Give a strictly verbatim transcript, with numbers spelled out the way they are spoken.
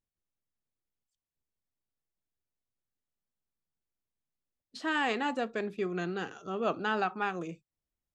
ใช่น่าจะเป็นฟิลนั้นอะแล้วแบบน่ารักมากเลย